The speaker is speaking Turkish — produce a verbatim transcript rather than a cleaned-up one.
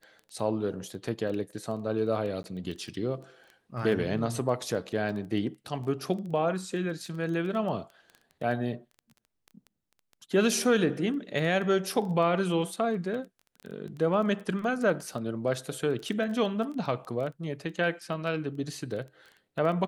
sallıyorum işte tekerlekli sandalyede hayatını geçiriyor. Aynen Bebeğe öyle. nasıl bakacak yani deyip tam böyle çok bariz şeyler için verilebilir ama yani ya da şöyle diyeyim, eğer böyle çok bariz olsaydı e, devam ettirmezlerdi sanıyorum başta söyle ki bence onların da hakkı var. Niye tekerlekli sandalyede birisi de ya ben